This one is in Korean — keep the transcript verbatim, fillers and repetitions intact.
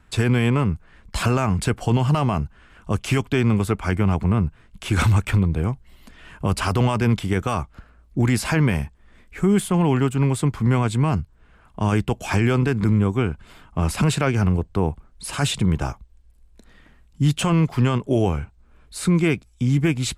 제 뇌에는 달랑 제 번호 하나만 어, 기억되어 있는 것을 발견하고는 기가 막혔는데요. 어, 자동화된 기계가 우리 삶에 효율성을 올려주는 것은 분명하지만 어, 이 또 관련된 능력을 어, 상실하게 하는 것도 사실입니다. 이천구 년 오월 승객 이백이십